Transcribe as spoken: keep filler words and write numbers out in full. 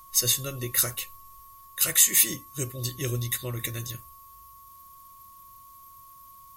Ça se nomme des cracks. Crack suffit, répondit ironiquement le Canadien.